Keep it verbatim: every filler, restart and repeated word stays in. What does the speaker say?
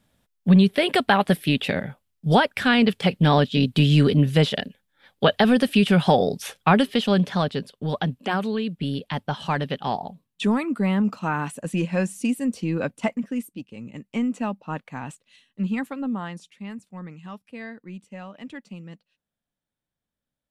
When you think about the future, what kind of technology do you envision? Whatever the future holds, artificial intelligence will undoubtedly be at the heart of it all. Join Graham Class as he hosts season two of Technically Speaking, an Intel podcast, and hear from the minds transforming healthcare, retail, entertainment,